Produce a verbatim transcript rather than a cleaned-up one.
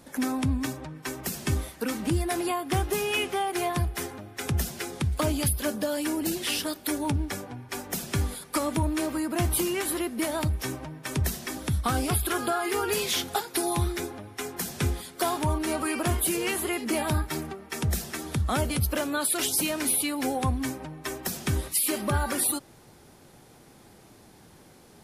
окном рубином ягоды горят, а я страдаю лишь о том, кого мне выбрать из ребят. А я страдаю лишь о том, кого мне выбрать из ребят. А ведь про нас уж всем селом все бабы с